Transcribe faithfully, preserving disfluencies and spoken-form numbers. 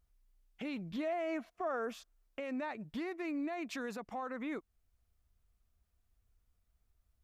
He gave first, and that giving nature is a part of you.